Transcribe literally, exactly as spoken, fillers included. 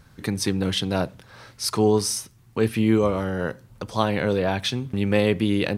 preconceived notion that schools, if you are applying early action, you may be